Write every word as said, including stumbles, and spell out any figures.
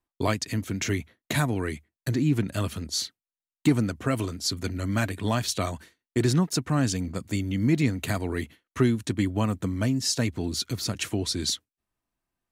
light infantry, cavalry, and even elephants. Given the prevalence of the nomadic lifestyle, it is not surprising that the Numidian cavalry proved to be one of the main staples of such forces.